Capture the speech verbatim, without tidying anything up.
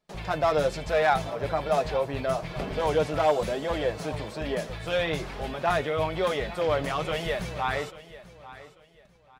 看到的是这样，我就看不到球屏了，所以我就知道我的右眼是主视眼，所以我们待会就用右眼作为瞄准眼来。